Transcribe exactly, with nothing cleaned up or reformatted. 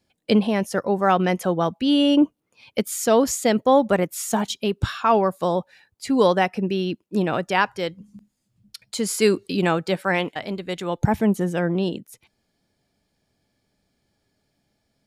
enhance their overall mental well-being. It's so simple, but it's such a powerful tool that can be, you know, adapted to suit, you know, different individual preferences or needs.